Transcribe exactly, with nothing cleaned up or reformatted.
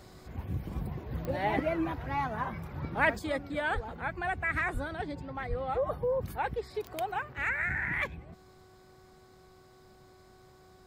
É. Ele na praia lá. Ó a tia aqui, ó. Olha como ela tá arrasando a gente no maiô, ó. Ó que chicona, ó. Ai!